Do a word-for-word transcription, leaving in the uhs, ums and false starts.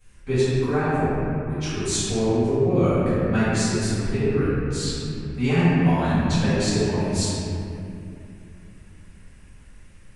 bit of gravel, which would spoil the work, makes its appearance. The antmine takes it on its